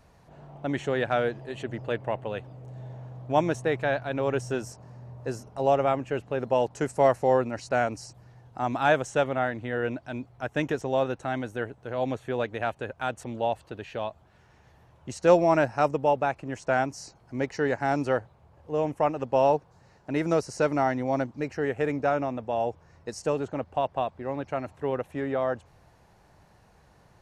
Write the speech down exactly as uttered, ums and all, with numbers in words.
Let me show you how it, it should be played properly. One mistake I, I notice is, is a lot of amateurs play the ball too far forward in their stance. Um, I have a seven iron here, and, and I think it's a lot of the time is they almost feel like they have to add some loft to the shot. You still want to have the ball back in your stance and make sure your hands are a little in front of the ball. And even though it's a seven iron, you want to make sure you're hitting down on the ball. It's still just going to pop up. You're only trying to throw it a few yards.